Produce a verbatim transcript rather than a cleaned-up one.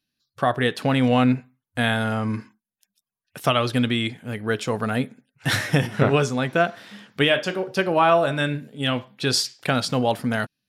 property at twenty-one. Um, I thought I was going to be like rich overnight. It wasn't like that. But yeah, it took, took a while, and then, you know, just kind of snowballed from there.